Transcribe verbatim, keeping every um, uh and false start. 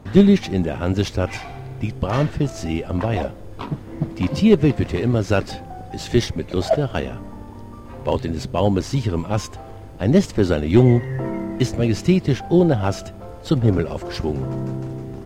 Idyllisch in der Hansestadt liegt Bramfeldsee am Weiher. Die Tierwelt wird hier immer satt, es fischt mit Lust der Reiher. Baut in des Baumes sicherem Ast ein Nest für seine Jungen, ist majestätisch ohne Hast zum Himmel aufgeschwungen.